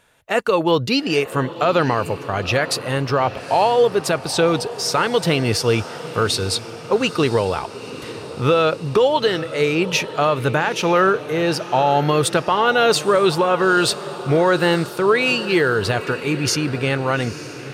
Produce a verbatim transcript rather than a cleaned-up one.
Echo will deviate from other Marvel projects and drop all of its episodes simultaneously versus a weekly rollout. The golden age of The Bachelor is almost upon us, Rose lovers. More than three years after A B C began running